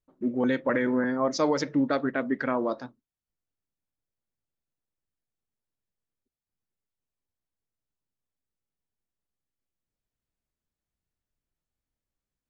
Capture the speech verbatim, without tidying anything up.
गोले पड़े हुए हैं और सब वैसे टूटा पीटा बिखरा हुआ था।